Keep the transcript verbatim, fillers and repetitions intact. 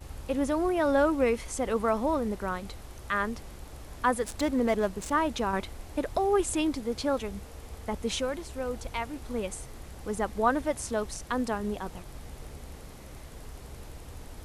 It was only a low roof set over a hole in the ground, and, as it stood in the middle of the side yard, it always seemed to the children that the shortest road to every place was up one of its slopes and down the other.